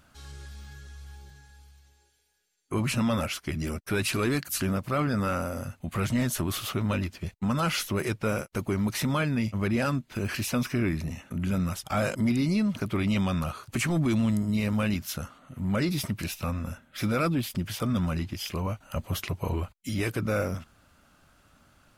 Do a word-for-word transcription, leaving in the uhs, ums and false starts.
Обычно монашеское дело, когда человек целенаправленно упражняется в своей молитве. Монашество – это такой максимальный вариант христианской жизни для нас. А мирянин, который не монах, почему бы ему не молиться? Молитесь непрестанно. Всегда радуйтесь, непрестанно молитесь. Слова апостола Павла. И я когда